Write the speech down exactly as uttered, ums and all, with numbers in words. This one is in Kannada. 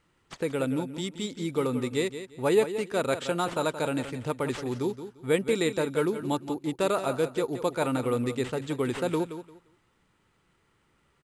ವ್ಯವಸ್ಥೆಗಳನ್ನು ಪಿಪಿಇಗಳೊಂದಿಗೆ ವೈಯಕ್ತಿಕ ರಕ್ಷಣಾ ಸಲಕರಣೆ ಸಿದ್ಧಪಡಿಸುವುದು, ವೆಂಟಿಲೇಟರ್ಗಳು ಮತ್ತು ಇತರ ಅಗತ್ಯ ಉಪಕರಣಗಳೊಂದಿಗೆ ಸಜ್ಜುಗೊಳಿಸಲು